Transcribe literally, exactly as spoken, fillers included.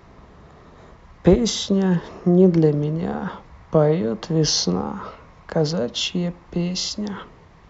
Песня не для меня, поет весна, казачья песня.